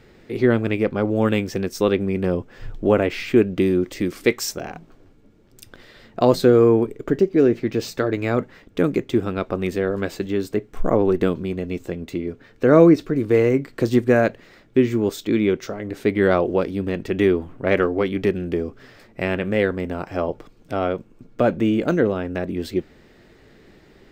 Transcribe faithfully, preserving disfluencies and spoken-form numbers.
here I'm going to get my warnings, and it's letting me know what I should do to fix that. Also, particularly if you're just starting out, don't get too hung up on these error messages. They probably don't mean anything to you. They're always pretty vague because you've got Visual Studio trying to figure out what you meant to do, right, or what you didn't do, and it may or may not help. Uh, but the underline that usually